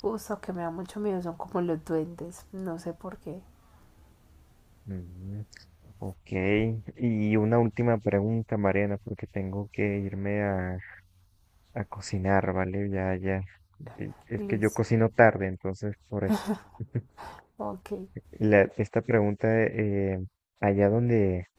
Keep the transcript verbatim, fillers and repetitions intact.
Uso que me da mucho miedo son como los duendes, no sé por qué. Mm, ok. Y una última pregunta, Mariana, porque tengo que irme a, a cocinar, ¿vale? Ya, ya. Eh, Es que yo Listo. cocino tarde, entonces por eso. Ok. La- esta pregunta, eh, allá donde